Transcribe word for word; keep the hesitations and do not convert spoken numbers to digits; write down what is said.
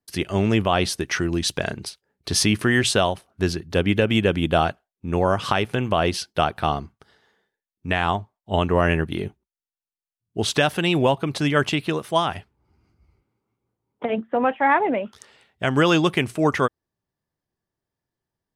It's the only vice that truly spends. To see for yourself, visit w w w dot nora dash vice dot com. Now, on to our interview. Well, Stephanie, welcome to the Articulate Fly. Thanks so much for having me. I'm really looking forward to our